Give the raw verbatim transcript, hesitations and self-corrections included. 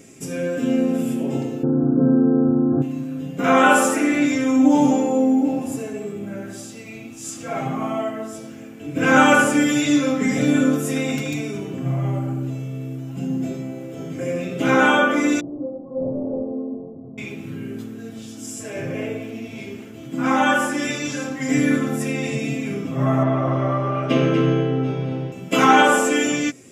I see your wounds and I see scars, and I see the beauty you are. May I be privileged to say, I see the beauty you are.